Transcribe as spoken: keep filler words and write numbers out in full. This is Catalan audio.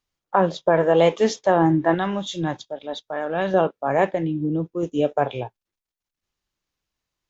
Els pardalets estaven tan emocionats per les paraules del pare que ningú no podia parlar.